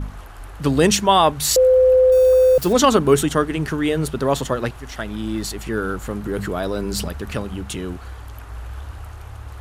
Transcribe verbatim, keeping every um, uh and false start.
the lynch mobs, the lynch mobs are mostly targeting Koreans, but they're also targeting, like, if you're Chinese, if you're from Ryukyu Islands, like, they're killing you too.